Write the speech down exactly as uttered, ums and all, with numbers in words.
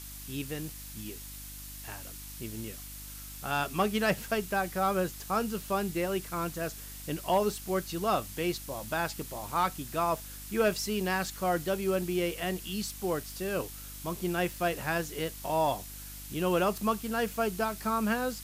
Even you, Adam. Even you. Uh, Monkey Knife Fight dot com has tons of fun daily contests in all the sports you love. Baseball, basketball, hockey, golf, U F C, NASCAR, W N B A, and esports too. Monkey Knife Fight has it all. You know what else Monkey Knife Fight dot com has?